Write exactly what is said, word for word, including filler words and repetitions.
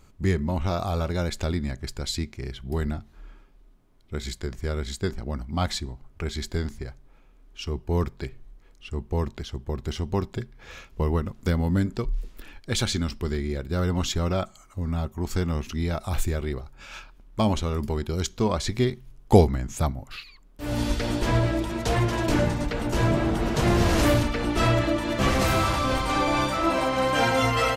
Bien, vamos a alargar esta línea, que esta sí que es buena. Resistencia, resistencia. Bueno, máximo, resistencia, soporte, soporte, soporte, soporte. Pues bueno, de momento, esa sí nos puede guiar. Ya veremos si ahora una cruce nos guía hacia arriba. Vamos a hablar un poquito de esto, así que comenzamos.